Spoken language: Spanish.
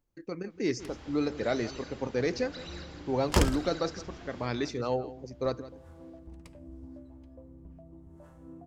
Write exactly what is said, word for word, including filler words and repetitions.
Actualmente están los laterales, porque por derecha juegan con Lucas Vázquez porque Carvajal lesionado casi toda la temporada.